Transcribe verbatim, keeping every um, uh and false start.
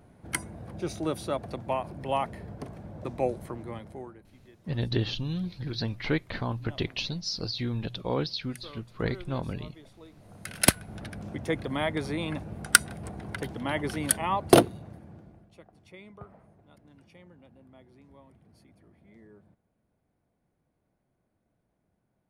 just lifts up to block the bolt from going forward. If you did. In addition, using trick count predictions assume that all suits will break normally. We take the magazine, take the magazine out, check the chamber, nothing in the chamber, nothing in the magazine well, you can see through here.